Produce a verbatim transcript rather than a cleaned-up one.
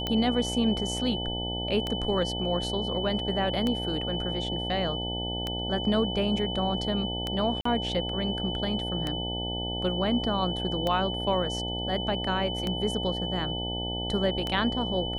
He never seemed to sleep, ate the poorest morsels, or went without any food when provision failed. Let no danger daunt him, no hardship wring complaint from him, but went on through the wild forest, led by guides invisible to them, till they began to hope